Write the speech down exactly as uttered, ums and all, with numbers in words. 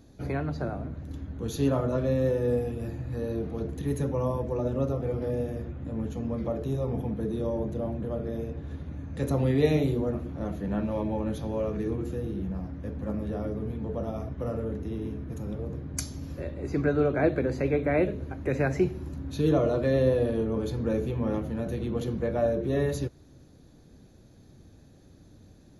Al final no se ha dado, ¿no? Pues sí, la verdad que eh, pues triste por la, por la derrota. Creo que hemos hecho un buen partido, hemos competido contra un rival que, que está muy bien y bueno, al final nos vamos con el sabor agridulce y nada, esperando ya el domingo para, para revertir esta derrota. Eh, siempre es duro caer, pero si hay que caer, que sea así. Sí, la verdad que lo que siempre decimos, al final este equipo siempre cae de pies.